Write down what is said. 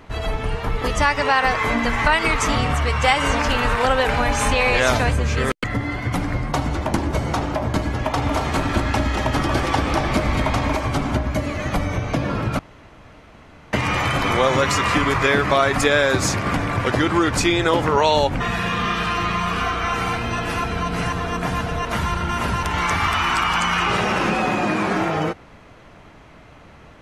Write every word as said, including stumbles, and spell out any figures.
We talk about uh, the funner teens, but Dez's routine is a little bit more serious yeah, choice of sure. music. Well executed there by Dez. A good routine overall.